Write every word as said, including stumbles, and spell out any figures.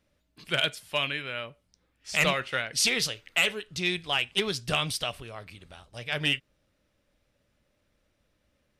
That's funny, though. Star and Trek. Seriously, every dude, like, it was dumb stuff we argued about. Like, I mean,